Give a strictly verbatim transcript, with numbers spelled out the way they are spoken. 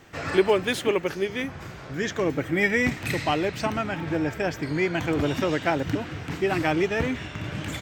Λοιπόν, δύσκολο παιχνίδι. Δύσκολο παιχνίδι. Το παλέψαμε μέχρι την τελευταία στιγμή, μέχρι το τελευταίο δεκάλεπτο. Ήταν καλύτεροι.